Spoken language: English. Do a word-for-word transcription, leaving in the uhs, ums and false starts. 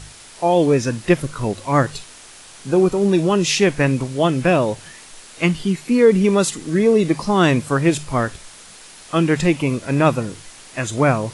always a difficult art, though with only one ship and one bell, and he feared he must really decline for his part, undertaking another as well.